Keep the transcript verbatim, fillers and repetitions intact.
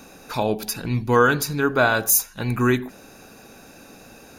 coped and burnt in their beds, and Greek